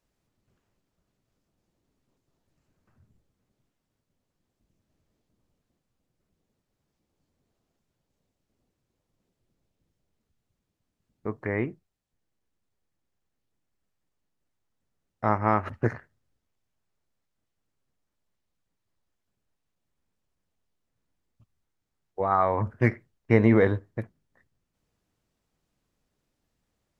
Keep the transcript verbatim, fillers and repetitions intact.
Ok, ajá. Wow, qué nivel.